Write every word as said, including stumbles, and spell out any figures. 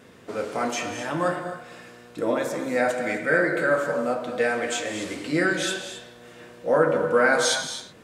With a punch and hammer. The only thing you have to be very careful not to damage any of the gears or the brass